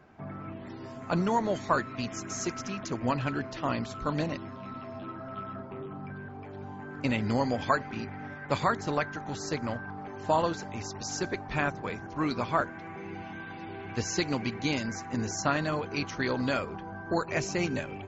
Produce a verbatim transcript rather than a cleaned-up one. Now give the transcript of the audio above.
A normal heart beats sixty to one hundred times per minute. In a normal heartbeat, the heart's electrical signal follows a specific pathway through the heart. The signal begins in the sinoatrial node, or S A node.